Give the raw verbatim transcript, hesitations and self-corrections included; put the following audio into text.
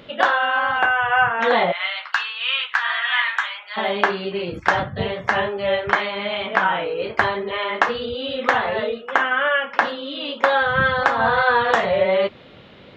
हरि सत्संग में आए तन दी भैया की गाय।